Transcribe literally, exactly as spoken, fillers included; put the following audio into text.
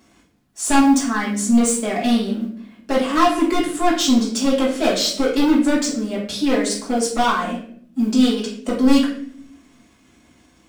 sometimes miss their aim, but have the good fortune to take a fish that inadvertently appears close by. Indeed, the bleak